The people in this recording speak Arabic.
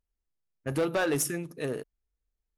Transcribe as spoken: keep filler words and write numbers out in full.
دول بقى السين